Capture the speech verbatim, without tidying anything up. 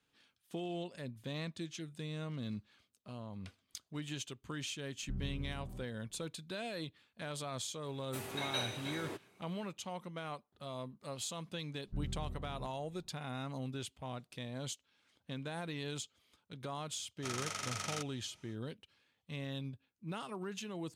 full advantage of them, and um, we just appreciate you being out there. And so today, as I solo fly here, I want to talk about uh, uh, something that we talk about all the time on this podcast, and that is God's Spirit, the Holy Spirit, and not original with